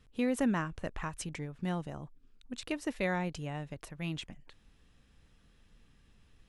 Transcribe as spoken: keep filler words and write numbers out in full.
Here is a map that Patsy drew of Millville, which gives a fair idea of its arrangement.